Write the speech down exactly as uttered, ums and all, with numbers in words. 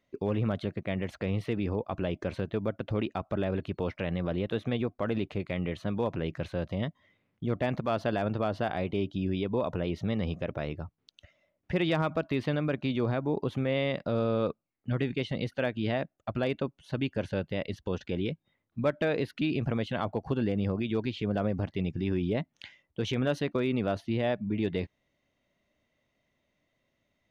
All Himachal के candidates कहीं से भी हो अप्लाई कर सकते हो, बट थोड़ी अपर लेवल की पोस्ट रहने वाली है। तो इसमें जो पढ़े लिखे कैंडिडेट्स हैं वो अप्लाई कर सकते हैं। जो टेंथ पास है, इलेवंथ पास है, आई टी आई की हुई है वो अप्लाई इसमें नहीं कर पाएगा। फिर यहाँ पर तीसरे नंबर की जो है वो उसमें नोटिफिकेशन इस तरह की है, अप्लाई तो सभी कर सकते हैं इस पोस्ट के लिए, बट इसकी इंफॉर्मेशन आपको खुद लेनी होगी, जो कि शिमला में भर्ती निकली हुई है। तो शिमला से कोई निवासी है वीडियो देख